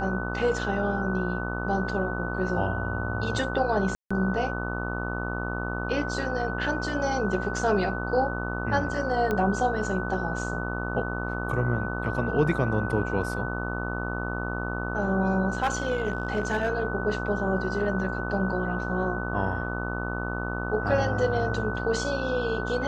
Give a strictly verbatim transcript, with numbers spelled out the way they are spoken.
약간 대자연이 많더라고. 그래서 아... 이 주 동안 있었는데 일 주는 한 주는 이제 북섬이었고 음. 한 주는 남섬에서 있다가 왔어. 어? 그러면 약간 어디가 넌 더 좋았어? 어, 사실 대자연을 보고 싶어서 뉴질랜드를 갔던 거라서 어. 오클랜드는 아... 좀 도시이긴